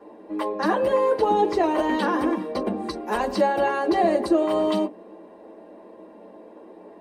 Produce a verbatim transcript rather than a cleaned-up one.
Achara, achara neto.